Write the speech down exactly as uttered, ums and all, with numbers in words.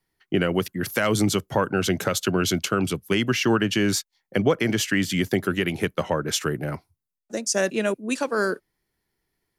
you know, with your thousands of partners and customers in terms of labor shortages? And what industries do you think are getting hit the hardest right now? Thanks, Ed. You know, we cover